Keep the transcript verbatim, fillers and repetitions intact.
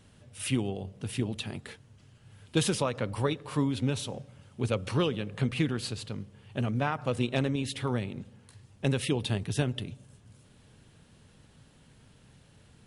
fuel the fuel tank. This is like a great cruise missile with a brilliant computer system and a map of the enemy's terrain, and the fuel tank is empty.